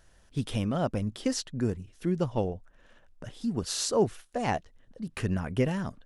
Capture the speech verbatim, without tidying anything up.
He came up and kissed Goody through the hole, but he was so fat that he could not get out.